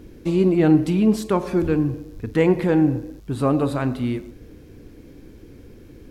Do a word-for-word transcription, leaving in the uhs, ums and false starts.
die ihn ihren Dienst erfüllen. Wir denken besonders an die